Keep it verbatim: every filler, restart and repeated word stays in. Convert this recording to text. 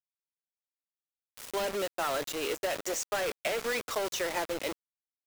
flood mythology is that despite every culture having a